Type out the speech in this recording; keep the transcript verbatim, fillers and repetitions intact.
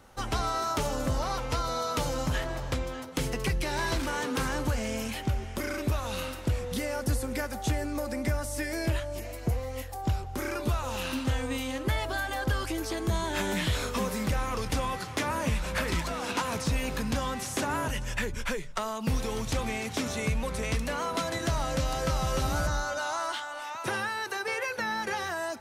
가득진 모든 것을 날 위해 내버려도 괜찮아. 어딘가로 더 가까이 아직은 넌 쌀 아무도 정해주지 못해 나만이